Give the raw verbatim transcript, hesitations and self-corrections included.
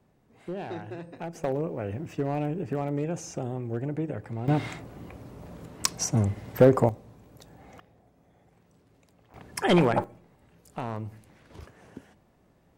Yeah, absolutely. If you want to, if you want to meet us, um, we're going to be there. Come on up. So very cool. Anyway, um,